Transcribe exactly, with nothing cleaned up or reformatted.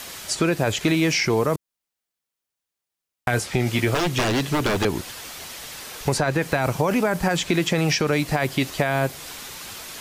دستور تشکیل یک شورا از فیلمگیری‌های جدید رو داده بود. مصدق در حالی بر تشکیل چنین شورایی تاکید کرد